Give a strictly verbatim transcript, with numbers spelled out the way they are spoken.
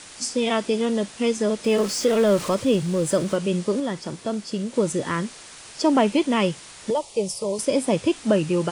Sierra Pressure theo xê e lờ có thể mở rộng và bền vững là trọng tâm chính của dự án. Trong bài viết này, blog tiền số sẽ giải thích bảy điều